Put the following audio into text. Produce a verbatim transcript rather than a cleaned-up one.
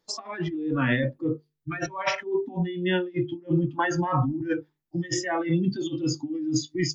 gostava de ler na época, mas eu acho que eu tornei minha leitura muito mais madura, comecei a ler muitas outras coisas, fui